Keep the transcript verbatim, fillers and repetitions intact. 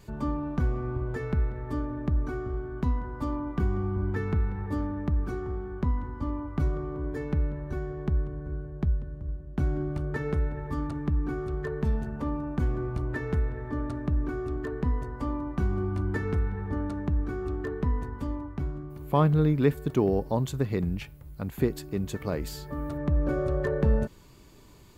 Finally, lift the door onto the hinge and fit into place.